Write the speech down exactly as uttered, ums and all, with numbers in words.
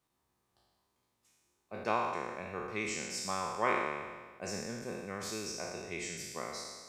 A doctor and her patient smile brightly as an infant nurses at the patient's breast.